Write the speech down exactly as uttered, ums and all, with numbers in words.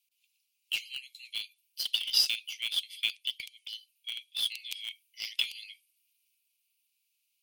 Durant le combat, Tbilisa tua son frère Pikrobi et son neveu Jugarino.